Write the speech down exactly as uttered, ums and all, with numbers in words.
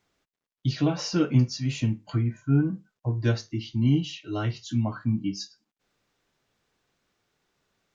Ich lasse inzwischen prüfen, ob das technisch leicht zu machen ist.